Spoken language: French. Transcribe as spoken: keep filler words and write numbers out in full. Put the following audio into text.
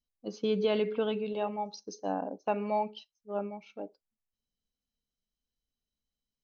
essayer d'y aller plus régulièrement parce que ça, ça me manque. C'est vraiment chouette.